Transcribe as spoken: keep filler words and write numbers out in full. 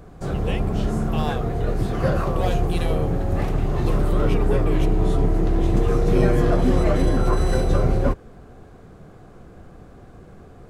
You think? Um, but, you know, the version of Windows.